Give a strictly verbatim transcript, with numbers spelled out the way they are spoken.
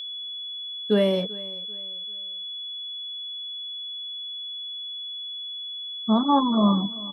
对，哦，